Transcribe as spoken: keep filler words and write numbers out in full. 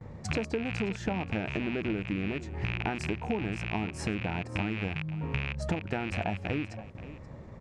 It's just a little sharper in the middle of the image, and the corners aren't so bad either. Stop down to F eight,